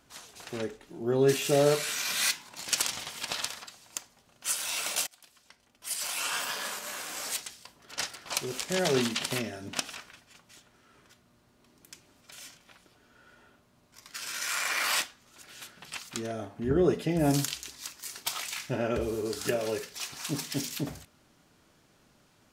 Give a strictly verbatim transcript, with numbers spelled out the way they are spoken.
like really sharp. But apparently you can. Yeah, you really can. Oh, golly.